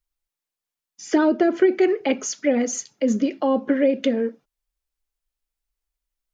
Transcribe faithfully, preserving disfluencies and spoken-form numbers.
South African Express is the operator.